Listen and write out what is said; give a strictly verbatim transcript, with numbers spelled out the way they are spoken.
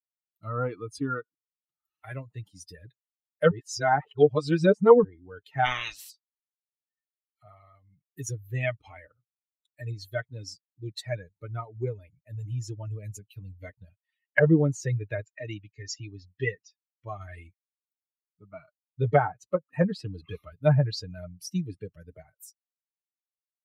All right, let's hear it. I don't think he's dead. It's Zach Ghostbusters That's Nowhere, where Kaz um, is a vampire, and he's Vecna's lieutenant, but not willing, and then he's the one who ends up killing Vecna. Everyone's saying that that's Eddie because he was bit by the bat, the bats. But Henderson was bit by not Henderson. Um, Steve was bit by the bats.